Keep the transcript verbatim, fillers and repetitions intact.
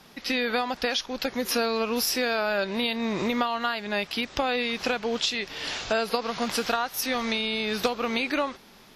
Veoma teška utakmica, jer Rusija nije ni malo naivna ekipa i treba ući s dobrom koncentracijom i s dobrom igrom.